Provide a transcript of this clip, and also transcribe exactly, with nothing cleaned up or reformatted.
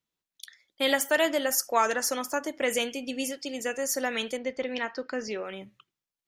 Nella storia della squadra sono state presenti divise utilizzate solamente in determinate occasioni.